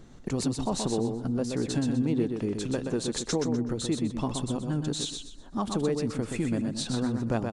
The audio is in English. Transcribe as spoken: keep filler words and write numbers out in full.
It was impossible, unless he returned immediately, to let this extraordinary proceeding pass without notice. After waiting for a few minutes, I rang the bell.